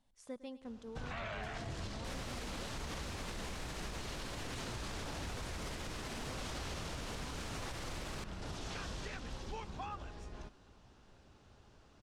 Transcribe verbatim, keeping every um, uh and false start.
slipping from door to door.